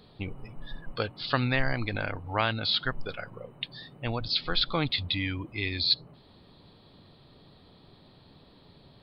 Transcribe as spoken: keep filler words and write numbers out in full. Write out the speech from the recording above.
anyway. But from there I'm going to run a script that I wrote. And what it's first going to do is